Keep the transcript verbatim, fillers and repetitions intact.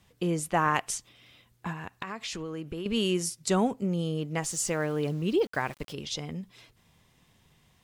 is that uh, actually babies don't need necessarily immediate gratification.